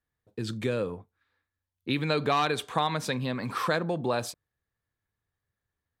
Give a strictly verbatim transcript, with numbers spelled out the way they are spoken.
is go. Even though God is promising him incredible blessings,